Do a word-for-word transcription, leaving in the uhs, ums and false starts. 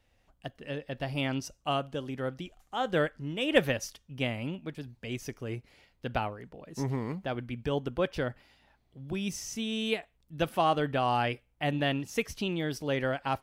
at the, at the hands of the leader of the other nativist gang, which was basically the Bowery Boys. Mm-hmm. That would be Bill the Butcher. We see the father die, and then sixteen years later, after